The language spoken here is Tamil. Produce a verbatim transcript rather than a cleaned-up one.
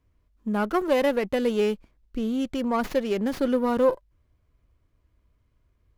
நகம் வேற வெட்டலையே, பி இ டி மாஸ்டர் என்ன சொல்லுவாரோ?